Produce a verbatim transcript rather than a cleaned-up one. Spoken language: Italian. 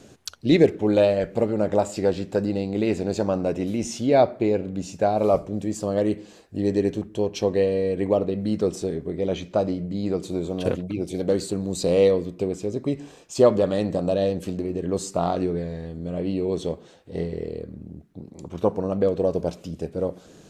Liverpool è proprio una classica cittadina inglese, noi siamo andati lì sia per visitarla dal punto di vista magari di vedere tutto ciò che riguarda i Beatles, eh, poiché è la città dei Beatles, dove sono nati i Certo. Beatles, quindi abbiamo visto il museo, tutte queste cose qui, sia ovviamente andare a Anfield e vedere lo stadio che è meraviglioso. E, mm, purtroppo non abbiamo trovato partite, però